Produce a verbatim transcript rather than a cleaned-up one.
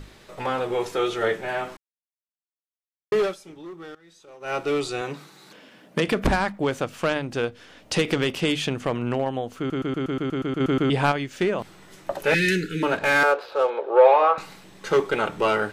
I'm on to both those right now. We have some blueberries, so I'll add those in. Make a pact with a friend to take a vacation from normal food. How you feel. Then I'm going to add some raw coconut butter.